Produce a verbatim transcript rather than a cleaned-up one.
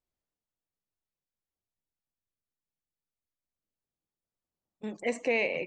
Mm, Es que